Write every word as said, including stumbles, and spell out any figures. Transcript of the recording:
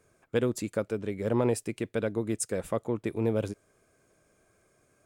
vedoucí katedry germanistiky Pedagogické fakulty univerzity